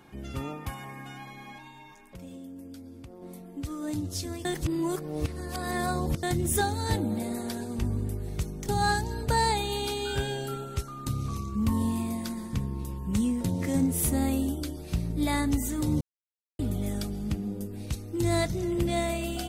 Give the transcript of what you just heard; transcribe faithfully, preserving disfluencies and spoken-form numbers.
buồn trôi ngút thao cơn gió nào thoáng bay nhẹ như cơn say làm rung lòng ngất ngây.